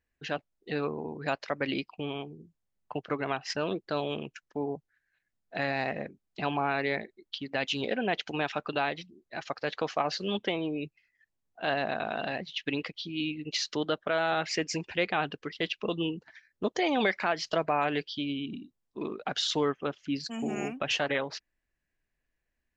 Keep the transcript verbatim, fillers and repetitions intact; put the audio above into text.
Eu já, eu já trabalhei com, com programação, então, tipo, é, é uma área que dá dinheiro, né? Tipo, minha faculdade, a faculdade que eu faço não tem. É, a gente brinca que a gente estuda para ser desempregado, porque, tipo, não, não tem um mercado de trabalho que uh, absorva físico Uhum. bacharel.